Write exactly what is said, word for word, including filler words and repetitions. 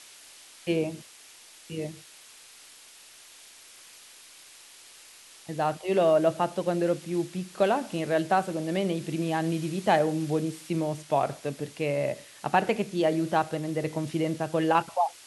Sì, sì. Esatto, io l'ho l'ho fatto quando ero più piccola, che in realtà secondo me nei primi anni di vita è un buonissimo sport, perché a parte che ti aiuta a prendere confidenza con l'acqua